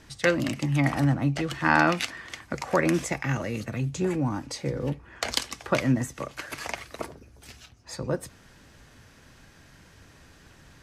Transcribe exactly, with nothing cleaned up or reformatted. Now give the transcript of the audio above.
Sterling ink in here. And then I do have According to Allie that I do want to put in this book. So let's